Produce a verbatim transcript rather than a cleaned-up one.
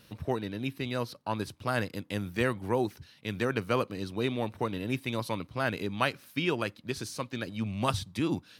important than anything else on this planet, and, and their growth and their development is way more important than anything else on the planet, it might feel like this is something that you must do.